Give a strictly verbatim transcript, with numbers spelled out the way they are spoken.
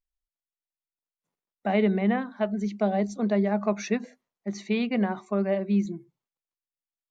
Beide Männer hatten sich bereits unter Jakobs Schiff als fähige Nachfolger erwiesen.